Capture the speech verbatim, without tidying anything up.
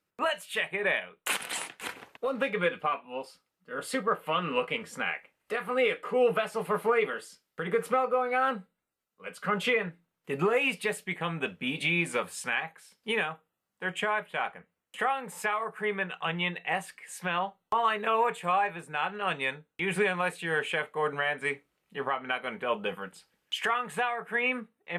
Let's check it out. One thing about the Poppables, they're a super fun looking snack. Definitely a cool vessel for flavors. Pretty good smell going on. Let's crunch in. Did Lay's just become the Bee Gees of snacks? You know, they're chive talking. Strong sour cream and onion-esque smell. All I know, a chive is not an onion. Usually, unless you're Chef Gordon Ramsay, you're probably not going to tell the difference. Strong sour cream and